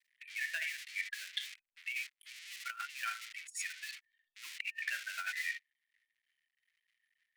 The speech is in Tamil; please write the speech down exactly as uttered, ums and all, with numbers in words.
இரண்டாயிரத்தி எட்டு அன்று தேவ் இந்திய பிராந்திய ராணுவத்தில் சேர்ந்து லூட்டினன்ட் கர்னலாக